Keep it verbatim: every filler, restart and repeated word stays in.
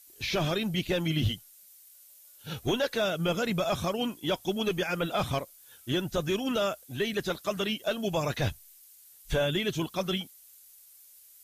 شهر بكامله. هناك مغاربة آخرون يقومون بعمل آخر، ينتظرون ليلة القدر المباركة. فليلة القدر